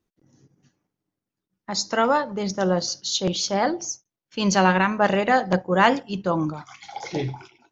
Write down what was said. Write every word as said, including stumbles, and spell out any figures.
Es troba des de les Seychelles fins a la Gran Barrera de Corall i Tonga.